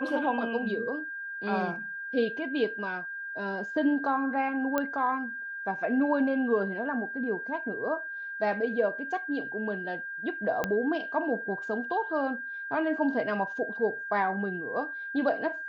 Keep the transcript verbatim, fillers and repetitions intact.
sẽ không, không cần cung dưỡng. Ừ. À. Thì cái việc mà uh, sinh con ra nuôi con và phải nuôi nên người thì nó là một cái điều khác nữa. Và bây giờ cái trách nhiệm của mình là giúp đỡ bố mẹ có một cuộc sống tốt hơn, nó nên không thể nào mà phụ thuộc vào mình nữa. Như vậy nó